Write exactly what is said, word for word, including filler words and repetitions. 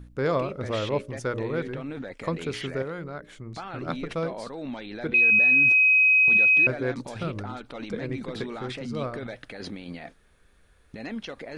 They are, as I have often said already, conscious of their own actions and appetites, but they're determined to any particular desire.